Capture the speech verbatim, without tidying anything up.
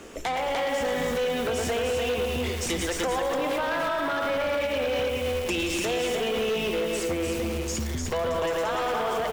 Hasn't been the same since the cold you found my day. We said we needed space, but we found